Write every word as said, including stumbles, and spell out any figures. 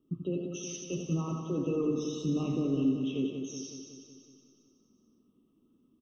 Dix, if not for those smuggling kids.